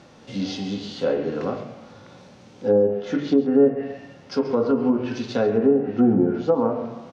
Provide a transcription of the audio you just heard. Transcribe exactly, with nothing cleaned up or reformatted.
cinsizlik hikayeleri var. Ee, Türkiye'de de çok fazla bu tür hikayeleri duymuyoruz ama